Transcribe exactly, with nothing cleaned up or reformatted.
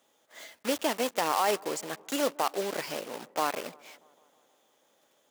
Mikä vetää aikuisena kilpaurheilun parin?